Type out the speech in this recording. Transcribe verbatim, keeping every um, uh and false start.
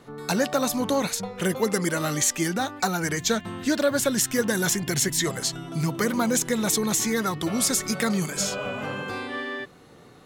Alerta a las motoras. Recuerde mirar a la izquierda, a la derecha y otra vez a la izquierda en las intersecciones. No permanezca en la zona ciega de autobuses y camiones.